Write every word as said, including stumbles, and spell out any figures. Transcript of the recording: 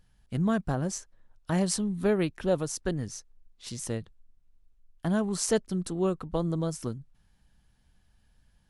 "In my palace I have some very clever spinners," she said, "and I will set them to work upon the muslin."